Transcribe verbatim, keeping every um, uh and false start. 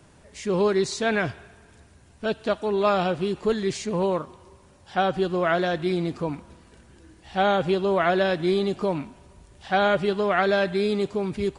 شهور السنة، فاتقوا الله في كل الشهور. حافظوا على دينكم، حافظوا على دينكم، حافظوا على دينكم في